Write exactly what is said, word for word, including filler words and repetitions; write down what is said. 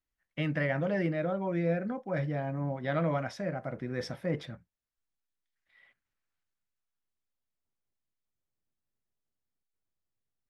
Entregándole dinero al gobierno, pues ya no, ya no lo van a hacer a partir de esa fecha.